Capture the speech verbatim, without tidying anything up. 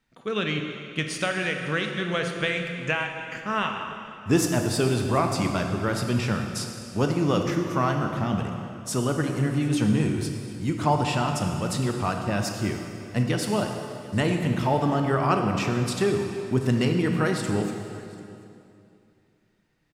Quility. Get started at great midwest bank dot com. This episode is brought to you by Progressive Insurance. Whether you love true crime or comedy, celebrity interviews or news, you call the shots on what's in your podcast queue. And guess what? Now you can call them on your auto insurance too with the Name Your Price tool.